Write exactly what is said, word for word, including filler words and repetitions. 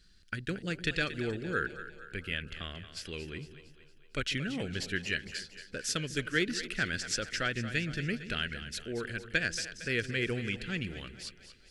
"I don't like to doubt your word," began Tom slowly, "but you know, Mister Jenks, that some of the greatest chemists have tried in vain to make diamonds, or, at best, they have made only tiny ones.